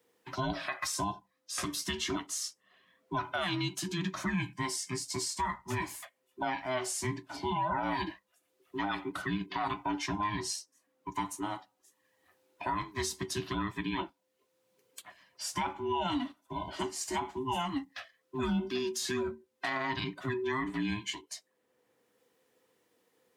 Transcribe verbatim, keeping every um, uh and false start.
Paul Hexel, substituents. What I need to do to create this is to start with my acid chloride. Now I can create that a bunch of ways, but that's not part of this particular video. Step one, step one will be to add a Grignard reagent.